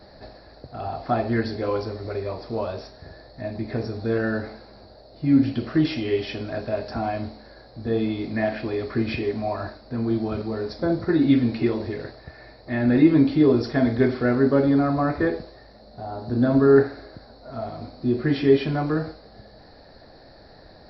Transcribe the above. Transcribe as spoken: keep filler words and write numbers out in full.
uh, five years ago as everybody else was. And because of their huge depreciation at that time, they naturally appreciate more than we would, where it's been pretty even-keeled here. And that even keel is kind of good for everybody in our market. Uh, the number, um, the appreciation number,